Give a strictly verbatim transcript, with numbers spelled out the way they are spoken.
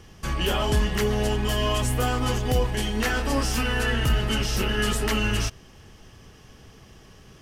Я уйду, но останусь в глубине души. Дыши, слышь.